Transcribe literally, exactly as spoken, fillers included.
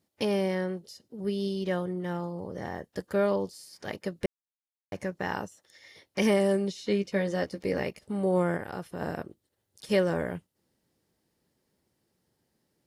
and we don't know that the girl's like a bit psychopath, and she turns out to be like more of a killer.